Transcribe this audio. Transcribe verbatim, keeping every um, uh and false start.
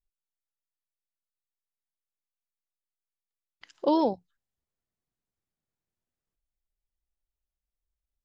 ओ।